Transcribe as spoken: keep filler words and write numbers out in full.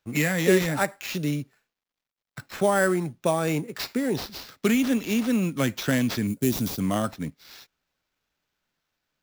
Yeah, yeah, is yeah. actually acquiring, buying experiences. But even even like trends in business and marketing,